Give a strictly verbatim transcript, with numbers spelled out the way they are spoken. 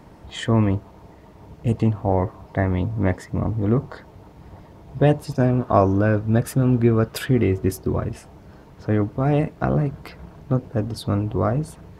Show me eighteen hour timing maximum. You look battery time allowed maximum give a three days this device. So you buy I like not that this one device